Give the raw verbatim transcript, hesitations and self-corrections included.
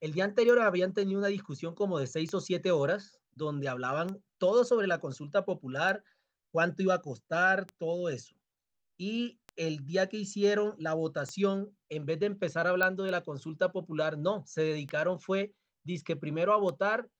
El día anterior habían tenido una discusión como de seis o siete horas, donde hablaban todo sobre la consulta popular, cuánto iba a costar, todo eso. Y el día que hicieron la votación, en vez de empezar hablando de la consulta popular, no, se dedicaron fue, dizque primero a votar